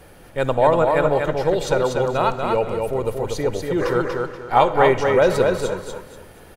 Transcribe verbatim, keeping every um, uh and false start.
And the Marlin, and the Marlin Animal, Animal Control, Control Center will not be open for the foreseeable future. Outraged residents